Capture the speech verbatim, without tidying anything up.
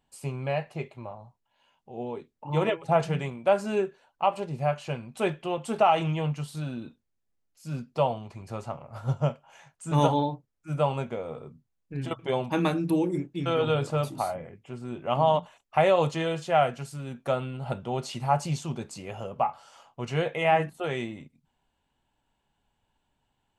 semantic 吗？我有点不太确哦，定，但是 object detection 最多最大的应用就是自动停车场了，自动哦，自动那个就不嗯，还用，蛮多应应对对对，用的啦，车其实，牌就是，然后嗯还有接下来就是跟很多其他技术的结合吧。我觉得 A I 嗯最